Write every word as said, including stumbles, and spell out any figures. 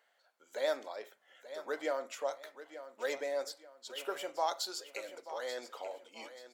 van life, the Rivian truck, Ray-Bans, subscription boxes, and the brand called youth.